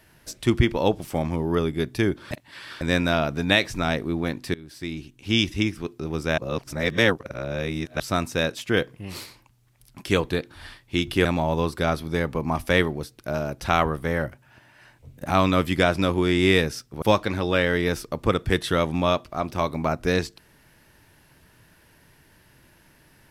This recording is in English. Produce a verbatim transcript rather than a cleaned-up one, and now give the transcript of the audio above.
Two people opened for him who were really good too. And then uh, the next night we went to see Heath. Heath was at uh, Sunset Strip. Mm. Killed it. He killed him. All those guys were there. But my favorite was uh, Ty Rivera. I don't know if you guys know who he is. Fucking hilarious. I put a picture of him up. I'm talking about this.